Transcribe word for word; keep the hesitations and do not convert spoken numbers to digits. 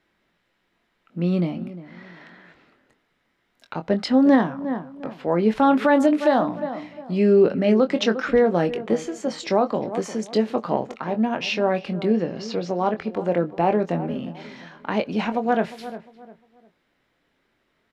Meaning, up until now, before you found friends in film, you may look at your career like, this is a struggle, this is difficult, I'm not sure I can do this, there's a lot of people that are better than me. I, you have a lot of